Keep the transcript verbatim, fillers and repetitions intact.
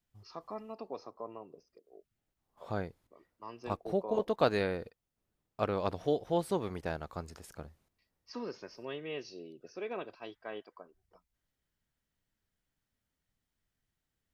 盛んなとこは盛んなんですけど、はい。な何千あ、校か。高校とかである、あの、放放送部みたいな感じですかね。そうですね、そのイメージで、それがなんか大会とかに